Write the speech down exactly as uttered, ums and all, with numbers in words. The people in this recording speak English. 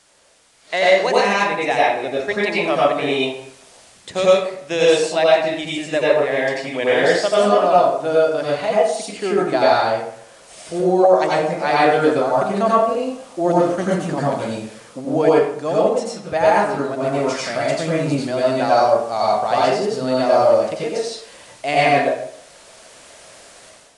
And what happened exactly? The printing company took the selected pieces that were guaranteed winners. No, no, no. The, the head security guy for, I think, either the marketing company or the printing company would go into the bathroom when they were transferring these million dollar uh, prizes, million dollar like, tickets, and